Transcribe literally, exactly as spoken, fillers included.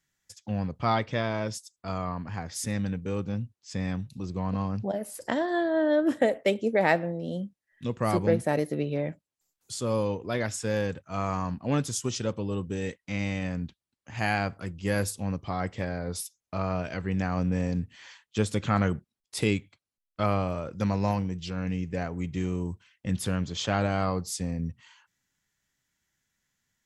on the podcast. Um, I have Sam in the building. Sam, what's going on? What's up? Thank you for having me. No problem. Super excited to be here. So, like I said, um, I wanted to switch it up a little bit and have a guest on the podcast uh, every now and then, just to kind of take uh, them along the journey that we do in terms of shout outs and